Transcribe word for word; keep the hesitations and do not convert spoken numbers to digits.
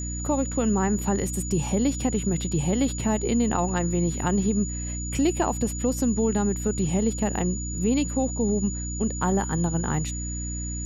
Korrektur in meinem Fall ist es die Helligkeit. Ich möchte die Helligkeit in den Augen ein wenig anheben. Klicke auf das Plus-Symbol, damit wird die Helligkeit ein wenig hochgehoben und alle anderen Einstellungen